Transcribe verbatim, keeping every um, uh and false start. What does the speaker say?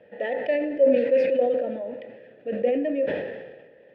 At that time, the mucus will all come out, but then the mucus